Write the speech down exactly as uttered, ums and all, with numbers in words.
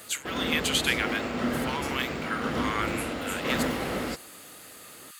It's really interesting. I've been following her on uh, Instagram.